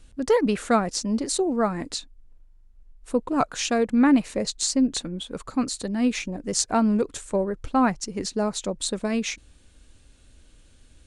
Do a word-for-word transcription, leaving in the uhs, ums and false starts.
But don't be frightened, it's all right. For Gluck showed manifest symptoms of consternation at this unlooked-for reply to his last observation.